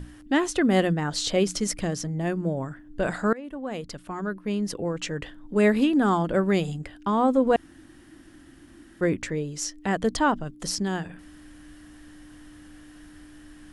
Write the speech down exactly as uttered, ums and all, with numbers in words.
Master Meadow Mouse chased his cousin no more, but hurried away to Farmer Green's orchard, where he gnawed a ring all the way to the fruit trees at the top of the snow.